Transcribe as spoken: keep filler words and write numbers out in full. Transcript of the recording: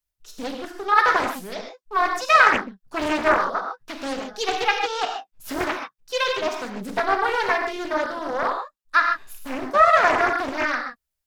キテイコストのアドバイス？もちろん。これはどう？例えばキラキラ系。そうだ、キラキラした水玉模様なんていうのはどう？あ、サンコールはどうかな？